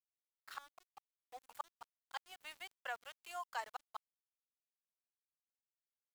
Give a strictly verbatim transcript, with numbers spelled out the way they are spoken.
ખાવામાં, ઊંઘવામાં અને વિવિધ પ્રવૃત્તિઓ કરવામાં